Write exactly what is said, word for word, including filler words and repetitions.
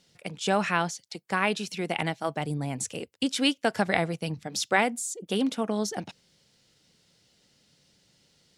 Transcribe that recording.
and Joe House to guide you through the N F L betting landscape. Each week, they'll cover everything from spreads, game totals, and